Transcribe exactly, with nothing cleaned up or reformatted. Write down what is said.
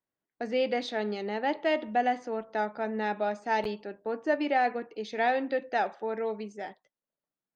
Az édesanyja nevetett, beleszórta a kannába a szárított bodzavirágot, és ráöntötte a forró vizet.